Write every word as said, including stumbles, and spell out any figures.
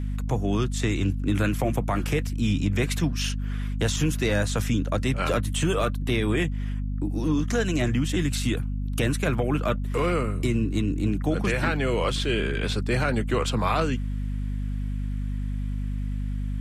på hovedet til en, en eller anden form for banket i, i et væksthus. Jeg synes, det er så fint. Og det, ja. og det, tyder, og det er jo ikke... Udklædning af en livseliksir. Ganske alvorligt. Og jo, jo, jo. En, en, en god kostyme... Det har han jo også... Øh, altså, det har han jo gjort så meget i.